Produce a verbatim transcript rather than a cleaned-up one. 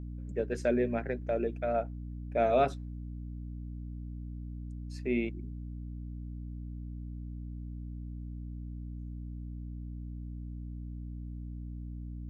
ya te sale más rentable cada, cada vaso. Sí,